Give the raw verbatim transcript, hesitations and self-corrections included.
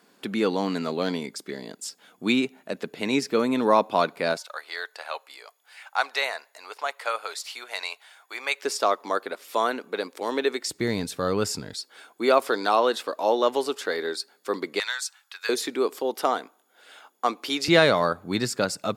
to be alone in the learning experience. We at the Pennies Going in Raw podcast are here to help you. I'm Dan, and with my co-host Hugh Henney, we make the stock market a fun but informative experience for our listeners. We offer knowledge for all levels of traders, from beginners to those who do it full-time. On P G I R, we discuss up